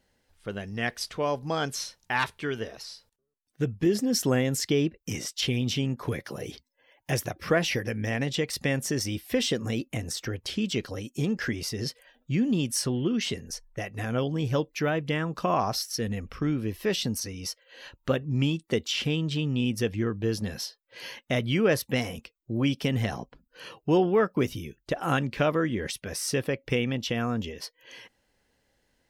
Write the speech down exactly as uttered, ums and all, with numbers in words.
for the next twelve months after this. The business landscape is changing quickly as the pressure to manage expenses efficiently and strategically increases. You need solutions that not only help drive down costs and improve efficiencies, but meet the changing needs of your business. At U S Bank, we can help. We'll work with you to uncover your specific payment challenges